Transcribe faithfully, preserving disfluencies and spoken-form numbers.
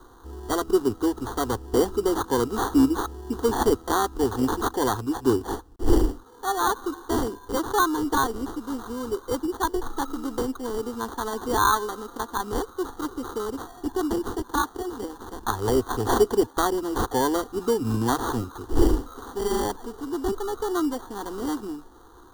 Ela aproveitou que estava perto da escola dos filhos e foi checar a presença escolar dos dois. Olá, tudo bem? Eu sou a mãe da Alice e do Júlio. Eu vim saber se está tudo bem com eles na sala de aula, no tratamento dos professores e também checar a presença. Alexia é secretária na escola e domina o assunto. Certo. Tudo bem? Como é que é o nome da senhora mesmo?